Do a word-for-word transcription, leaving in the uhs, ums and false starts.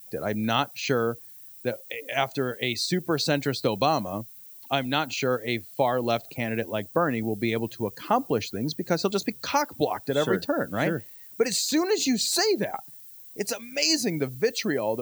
elected. I'm not sure that after a super centrist Obama, I'm not sure a far left candidate like Bernie will be able to accomplish things because he'll just be cock-blocked at every sure, turn, right? Sure. But as soon as you say that, it's amazing the vitriol